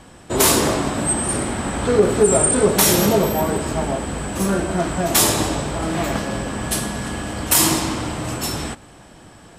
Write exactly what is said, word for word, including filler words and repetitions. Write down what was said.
这个对的，这个是明末的花位，看吗？从这里看太阳。